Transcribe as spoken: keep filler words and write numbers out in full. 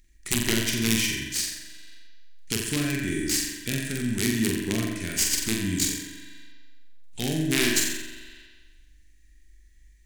Congratulations. The flag is F M radio broadcasts good music. All words